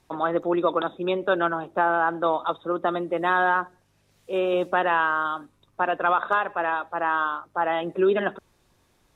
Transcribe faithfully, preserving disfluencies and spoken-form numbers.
como es de público conocimiento, no nos está dando absolutamente nada eh, para, para trabajar, para, para, para incluir en los